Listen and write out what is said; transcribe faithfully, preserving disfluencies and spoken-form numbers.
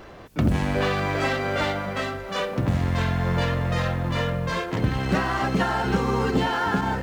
Catalunya